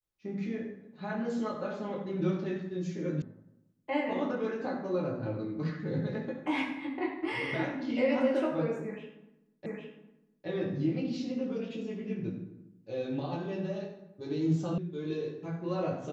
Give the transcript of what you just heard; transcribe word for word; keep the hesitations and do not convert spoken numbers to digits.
Çünkü her nasıl atlarsam atlayayım dört ay üstüne düşüyordum. Evet. Havada böyle taklalar atardım. Belki Evet, evet, hatta çok bak, özgür. evet, yemek işini de böyle çözebilirdim. Ee, mahallede böyle insan böyle taklalar atsa